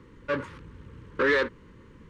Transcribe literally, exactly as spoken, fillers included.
We're good.